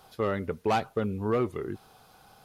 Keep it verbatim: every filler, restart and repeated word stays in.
transferring to Blackburn Rovers.